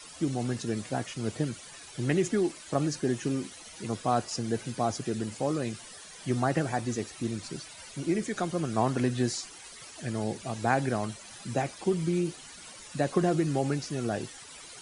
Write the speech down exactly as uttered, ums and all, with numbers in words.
few moments of interaction with him. And many of you from the spiritual, you know, paths and different paths that you've been following, you might have had these experiences. And even if you come from a non-religious, you know, uh, background, that could be, that could have been moments in your life